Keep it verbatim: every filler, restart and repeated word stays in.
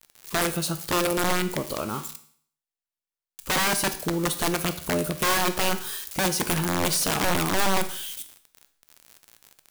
Poika sattui olemaan kotona. Palaset kuulostelivat poika pialtaan, tiesikö hän missä Oona on,